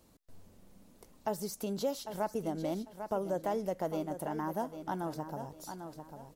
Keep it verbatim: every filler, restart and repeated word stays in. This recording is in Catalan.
Es distingeix ràpidament pel detall de cadena trenada en els acabats.